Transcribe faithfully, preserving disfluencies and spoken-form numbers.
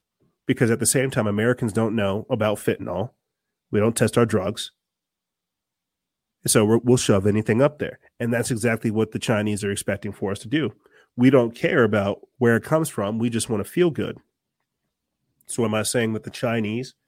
because at the same time, Americans don't know about fentanyl. We don't test our drugs. So we're, we'll shove anything up there. And that's exactly what the Chinese are expecting for us to do. We don't care about where it comes from. We just want to feel good. So am I saying that the Chinese